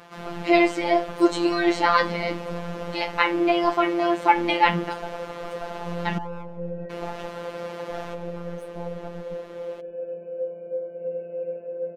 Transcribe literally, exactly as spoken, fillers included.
फिर से कुछ यूं इरशाद है कि अंडे का फंडा और फंडे का अंडा।